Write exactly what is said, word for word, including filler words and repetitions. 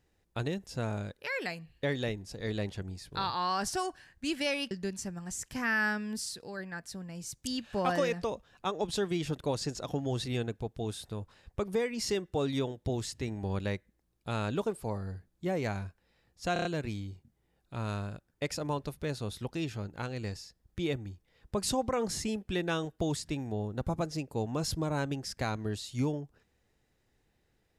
Ano yan? Sa airline. Airline. Sa airline siya mismo. Oo. So, be very dun sa mga scams or not so nice people. Ako ito, ang observation ko, since ako mostly yung nagpo-post, no, pag very simple yung posting mo, like, uh, looking for, yaya, salary, uh, X amount of pesos, location, Angeles, P M me. Pag sobrang simple ng posting mo, napapansin ko, mas maraming scammers yung